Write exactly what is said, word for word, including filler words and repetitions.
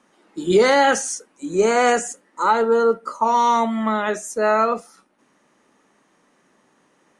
Yes, yes, I will calm myself.